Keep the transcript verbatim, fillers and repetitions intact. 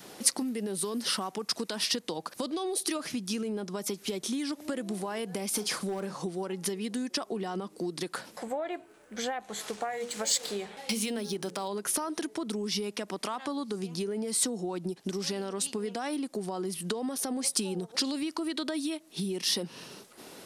Комбінезон, шапочку та щиток. В одному з трьох відділень на двадцять п'ять ліжок перебуває десять хворих, говорить завідуюча Уляна Кудрик. Хворі вже поступають важкі. Зінаїда та Олександр – подружжя, яке потрапило до відділення сьогодні. Дружина розповідає, лікувались вдома самостійно. Чоловікові, додає, гірше.